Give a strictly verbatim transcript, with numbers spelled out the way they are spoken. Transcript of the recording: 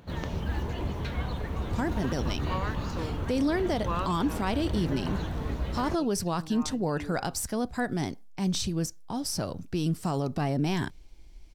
apartment building. They learned that on Friday evening, Pava was walking toward her upscale apartment, and she was also being followed by a man.